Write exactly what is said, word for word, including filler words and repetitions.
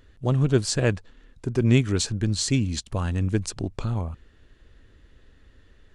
One would have said that the negress had been seized by an invincible power.